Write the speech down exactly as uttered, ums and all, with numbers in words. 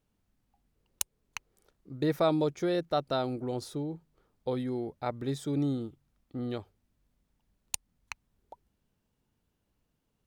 Befa mo cuwe tata nglonsu oyu ablisu ni nyo.